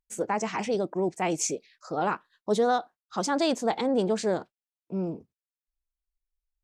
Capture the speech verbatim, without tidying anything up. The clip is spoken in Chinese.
此大家还是一个 group 在一起和了。我觉得好像这一次的 ending 就是，嗯，